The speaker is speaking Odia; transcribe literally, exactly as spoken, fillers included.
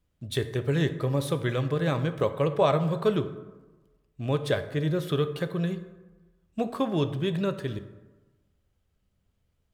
ଯେତେବେଳେ ଏକ ମାସ ବିଳମ୍ବରେ ଆମେ ପ୍ରକଳ୍ପ ଆରମ୍ଭ କଲୁ, ମୋ ଚାକିରିର ସୁରକ୍ଷାକୁ ନେଇ ମୁଁ ଖୁବ୍ ଉଦ୍‌ବିଗ୍ନ ଥିଲି।